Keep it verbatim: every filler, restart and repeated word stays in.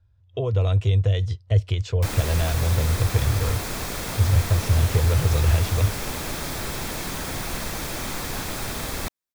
oldalanként egy, egy-két sort kellene elmondanunk a könyvből. Ez meg persze nem fér be az adásba.